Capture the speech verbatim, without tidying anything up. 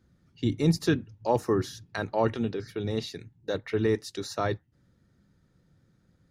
He instead offers an alternate explanation that relates to sight.